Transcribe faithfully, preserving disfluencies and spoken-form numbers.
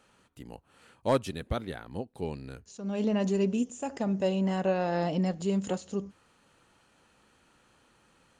Oggi ne parliamo con... Sono Elena Gerebizza, campaigner Energia e Infrastruttura